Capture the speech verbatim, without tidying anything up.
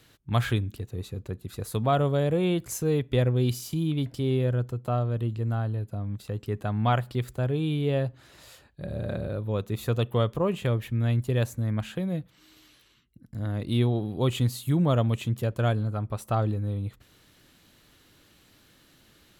машинки, то есть вот эти все Subaru рельсы, первые Сивики, ра-та-та в оригинале, там всякие там марки вторые, э, вот, и все такое прочее, в общем, на интересные машины, э, и очень с юмором, очень театрально там поставлены у них